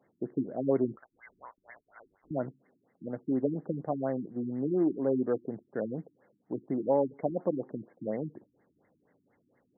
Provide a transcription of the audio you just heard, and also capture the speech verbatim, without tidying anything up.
This is out in one. And if we then combine the new labor constraint with the old capital constraint,